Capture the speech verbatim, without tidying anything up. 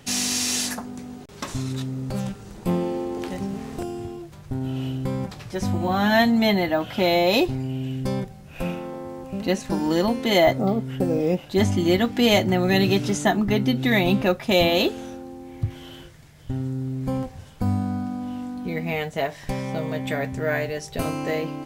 Just one minute, okay? Just a little bit. Okay. Just a little bit, and then we're going to get you something good to drink, okay? Your hands have so much arthritis, don't they?